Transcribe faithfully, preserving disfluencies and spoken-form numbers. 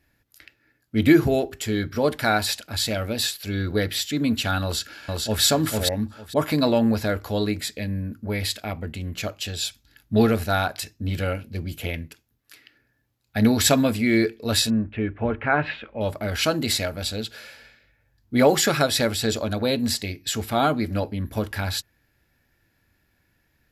We do hope to broadcast a service through web streaming channels of some form, working along with our colleagues in West Aberdeen churches. More of that nearer the weekend. I know some of you listen to podcasts of our Sunday services. We also have services on a Wednesday. So far, we've not been podcasting.